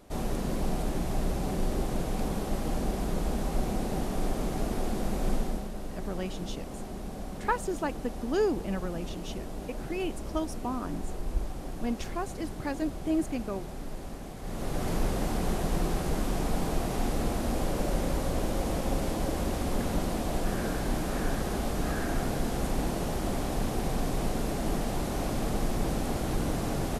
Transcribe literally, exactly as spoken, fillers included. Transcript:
Of relationships. Trust is like the glue in a relationship. It creates close bonds. When trust is present, things can go